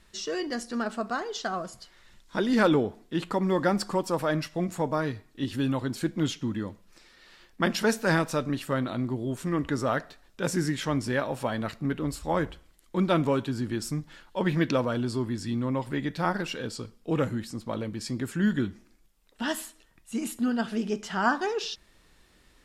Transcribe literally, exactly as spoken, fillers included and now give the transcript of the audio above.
Schön, dass du mal vorbeischaust. Hallihallo, ich komme nur ganz kurz auf einen Sprung vorbei. Ich will noch ins Fitnessstudio. Mein Schwesterherz hat mich vorhin angerufen und gesagt, dass sie sich schon sehr auf Weihnachten mit uns freut. Und dann wollte sie wissen, ob ich mittlerweile so wie sie nur noch vegetarisch esse oder höchstens mal ein bisschen Geflügel. Was? Sie ist nur noch vegetarisch?